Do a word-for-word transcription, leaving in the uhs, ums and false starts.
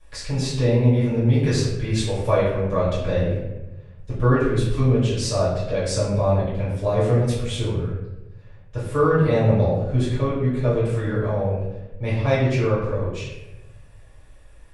can sting even the meekest of beasts will fight when brought to bay. The bird whose plumage is sought to deck some bonnet can fly from its pursuer. The furred animal whose coat you covet for your own may hide at your approach.